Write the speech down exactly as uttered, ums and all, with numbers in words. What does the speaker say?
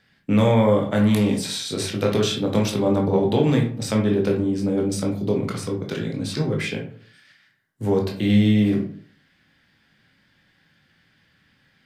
но они сосредоточены на том, чтобы она была удобной. На самом деле, это одни из, наверное, самых удобных кроссовок, которые я носил вообще. Вот, и...